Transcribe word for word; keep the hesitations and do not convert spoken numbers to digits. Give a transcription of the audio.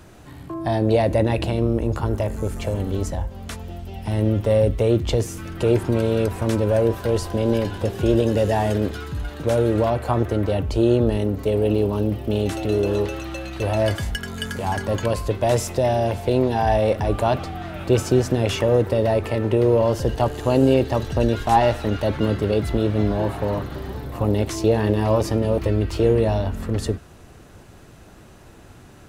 Um, yeah, then I came in contact with Joe and Lisa. And uh, they just gave me from the very first minute the feeling that I'm very welcomed in their team, and they really want me to, to have, yeah, that was the best uh, thing I, I got. This season I showed that I can do also top twenty, top twenty-five, and that motivates me even more for, for next year. And I also know the material from Super